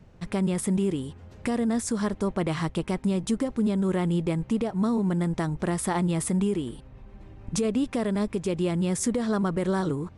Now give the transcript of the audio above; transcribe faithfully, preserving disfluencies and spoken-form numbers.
akannya sendiri, karena Soeharto pada hakikatnya juga punya nurani dan tidak mau menentang perasaannya sendiri. Jadi karena kejadiannya sudah lama berlalu,